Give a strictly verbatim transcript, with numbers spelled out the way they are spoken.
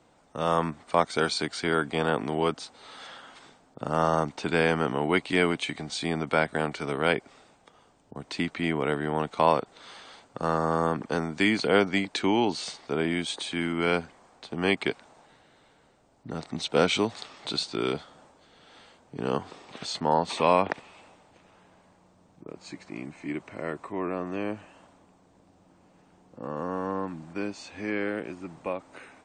Um, Fox R six here again out in the woods. Um, today I'm at my Wikia, which you can see in the background to the right, or T P, whatever you want to call it. Um, and these are the tools that I use to uh, to make it. Nothing special, just a you know a small saw, about sixteen feet of paracord on there. Um, this here is a buck